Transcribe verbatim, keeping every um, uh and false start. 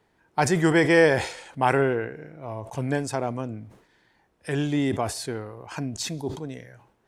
아직 요백에 말을 건넨 사람은 엘리바스 한 친구뿐이에요.